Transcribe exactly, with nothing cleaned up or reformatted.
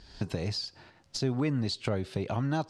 this to win this trophy. I'm now